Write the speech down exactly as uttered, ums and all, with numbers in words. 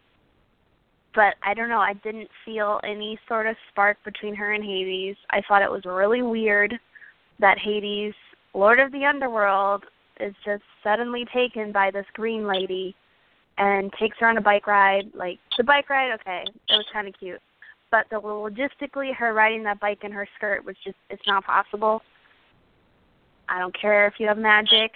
but I don't know, I didn't feel any sort of spark between her and Hades. I thought it was really weird that Hades, Lord of the Underworld, is just suddenly taken by this green lady and takes her on a bike ride. Like, the bike ride, okay, it was kind of cute. But the logistically, her riding that bike in her skirt was just, it's not possible. I don't care if you have magic.